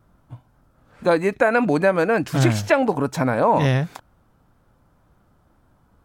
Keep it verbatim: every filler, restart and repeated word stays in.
그러니까 일단은 뭐냐면은 주식시장도 네. 그렇잖아요. 네.